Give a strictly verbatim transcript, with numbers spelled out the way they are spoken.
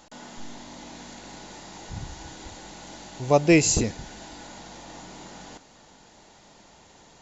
в одессе